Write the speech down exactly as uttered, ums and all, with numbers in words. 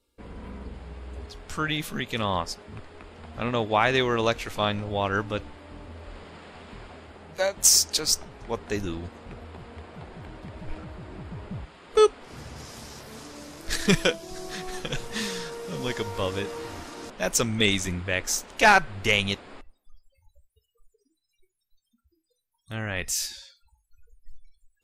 It's pretty freaking awesome. I don't know why they were electrifying the water, but that's just what they do. Boop! I'm like above it. That's amazing, Vex. God dang it. Alright.